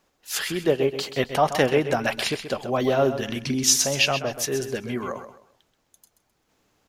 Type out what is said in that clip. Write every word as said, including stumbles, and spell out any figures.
Friedrich est enterré dans la crypte royale de l'église Saint-Jean-Baptiste de Miro.